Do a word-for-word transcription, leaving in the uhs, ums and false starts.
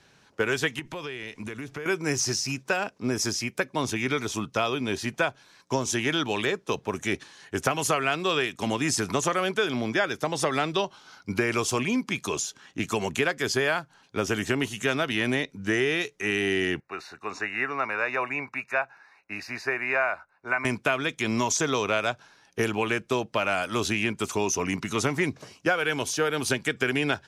Pero ese equipo de, de Luis Pérez necesita, necesita conseguir el resultado y necesita conseguir el boleto, porque estamos hablando de, como dices, no solamente del Mundial, estamos hablando de los Olímpicos. Y como quiera que sea, la selección mexicana viene de eh, pues conseguir una medalla olímpica y sí sería lamentable que no se lograra el boleto para los siguientes Juegos Olímpicos. En fin, ya veremos, ya veremos en qué termina